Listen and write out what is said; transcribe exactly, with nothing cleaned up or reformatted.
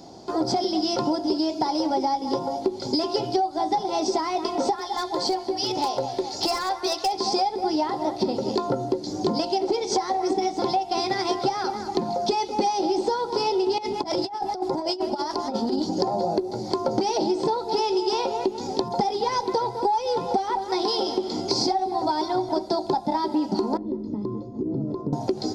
उछल लिए, कूद लिए, ताली बजा लिए, लेकिन जो गजल है शायद इंशाअल्लाह मुझे उम्मीद है कि आप एक एक शेर को याद रखेंगे। लेकिन फिर चार मिसरे सुन ले, कहना है क्या कि बेहिस्सों के लिए दरिया तो कोई बात नहीं, बेहिस्सों के लिए दरिया तो कोई बात नहीं, शर्म वालों को तो कतरा भी भवन लगता है।